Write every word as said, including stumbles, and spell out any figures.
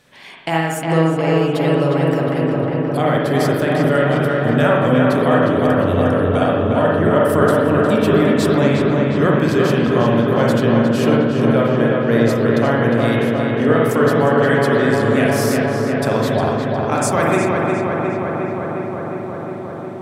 as low-wage and low-income people. All right, Teresa, thank you very much. We're now going to argue with one another about, Mark, you're up first. Each of you explain your position on the question, should the government raise the retirement age? You're up first, Mark. Your answer is yes. Tell us why. Uh, so I think...